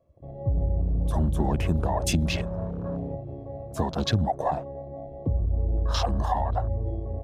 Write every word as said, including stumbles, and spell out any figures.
从昨天到今天，走得这么快，很好了。